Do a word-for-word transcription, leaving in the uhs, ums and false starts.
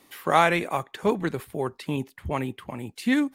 Friday, October the fourteenth, twenty twenty-two.